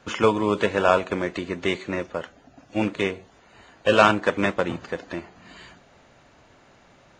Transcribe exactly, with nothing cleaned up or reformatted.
कुछ लोग रूहते हिलाल कमेटी के देखने पर, उनके ऐलान करने पर ईद करते हैं।